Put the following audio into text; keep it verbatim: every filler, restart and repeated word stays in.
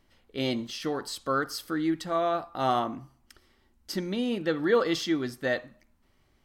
in short spurts for Utah. Um, to me, the real issue is that